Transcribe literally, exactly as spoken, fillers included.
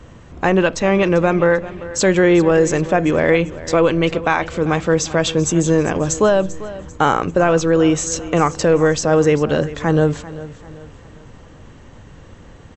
I ended up tearing it in November. Surgery was in February, so I wouldn't make it back for my first freshman season at West Lib. Um, but I was released in October, so I was able to kind of